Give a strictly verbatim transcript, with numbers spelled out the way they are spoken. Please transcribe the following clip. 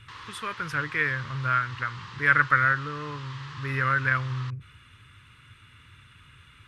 Puso a pensar que, onda, en plan, voy a repararlo, voy a llevarle a un